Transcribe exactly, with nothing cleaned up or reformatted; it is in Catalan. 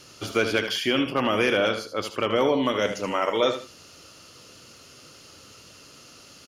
Les dejeccions ramaderes es preveu emmagatzemar-les